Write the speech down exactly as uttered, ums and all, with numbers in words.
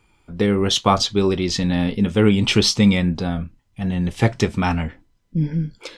their responsibilities in a in a very interesting and um, and an effective manner. Mm-hmm.